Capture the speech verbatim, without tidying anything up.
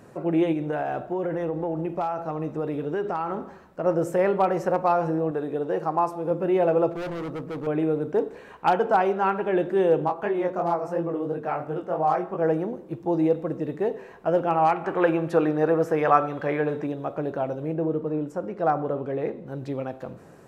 கூடிய இந்த போரினை ரொம்ப உன்னிப்பாக கவனித்து வருகிறது. தானும் தனது செயல்பாடை சிறப்பாக செய்து கொண்டிருக்கிறது. ஹமாஸ் மிகப்பெரிய அளவில் போர் நிறுத்தத்துக்கு வழிவகுத்து அடுத்த ஐந்து ஆண்டுகளுக்கு மக்கள் இயக்கமாக செயல்படுவதற்கான பெருத்த வாய்ப்புகளையும் இப்போது ஏற்படுத்தியிருக்கு. அதற்கான வாழ்த்துக்களையும் சொல்லி நிறைவு செய்யலாம். என் கையெழுத்து என் மக்களுக்கானது. மீண்டும் ஒரு பதிவில் சந்திக்கலாம் உறவுகளே. நன்றி, வணக்கம்.